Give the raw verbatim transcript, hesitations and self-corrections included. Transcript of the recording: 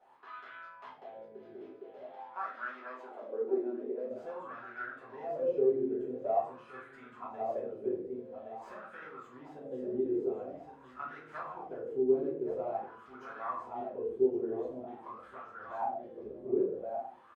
Randy Heiser from Berkeley, the sales manager. Today I'm going to show you the two thousand fifteen Hyundai Santa Fe. Santa Fe was recently redesigned. Hyundai comes with their fluidic design, which allows the vehicle to flow very smoothly from the front to the back.